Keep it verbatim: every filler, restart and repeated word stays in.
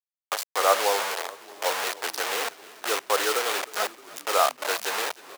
es farà anualment al mes de gener i el període analitzat serà de gener